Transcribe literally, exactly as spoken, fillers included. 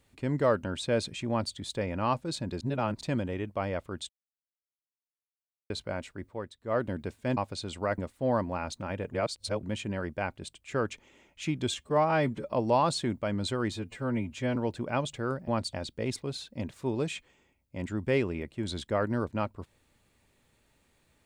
Kim Gardner says she wants to stay in office and is not intimidated by efforts. Dispatch reports Gardner defended office's wrecking a forum last night at Youngstown Missionary Baptist Church. She described a lawsuit by Missouri's Attorney General to oust her once as baseless and foolish. Andrew Bailey accuses Gardner of not performing